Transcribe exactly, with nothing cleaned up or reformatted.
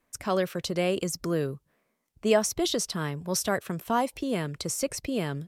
color for today is blue. The auspicious time will start from five p m to six p m